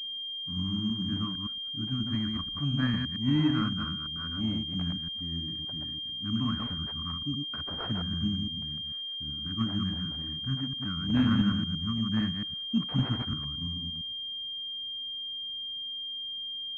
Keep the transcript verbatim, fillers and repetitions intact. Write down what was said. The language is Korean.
음, 그래서 요즘 되게 바쁜데 이해라는 말이 멤버가 있어서 저랑 꼭 같이 치는 그 매거진의 편집자가 이해라는 형인데 꼭 보셨어요.